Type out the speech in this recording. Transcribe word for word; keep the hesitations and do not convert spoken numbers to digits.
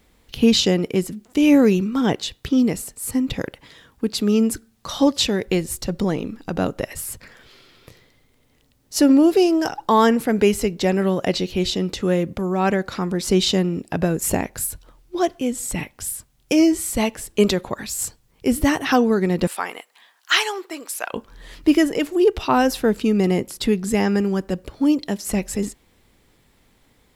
is very much penis-centered, which means culture is to blame about this. So moving on from basic genital education to a broader conversation about sex. What is sex? Is sex intercourse? Is that how we're going to define it? I don't think so. Because if we pause for a few minutes to examine what the point of sex is,